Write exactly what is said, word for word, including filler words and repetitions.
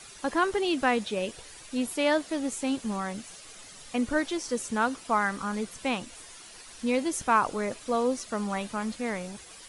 Accompanied by Jake, he sailed for the Saint Lawrence and purchased a snug farm on its banks, near the spot where it flows from Lake Ontario.